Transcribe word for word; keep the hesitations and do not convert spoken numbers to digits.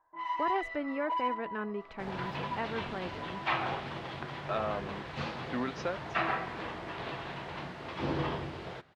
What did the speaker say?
What has been your favorite non-league tournament you've ever played in? Um, dual set.